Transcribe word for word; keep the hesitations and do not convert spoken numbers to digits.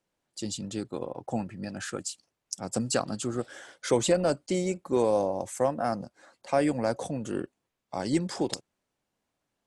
进行这个控制平面的设计啊。怎么讲呢？就是首先呢，第一个 front end 它用来控制啊 input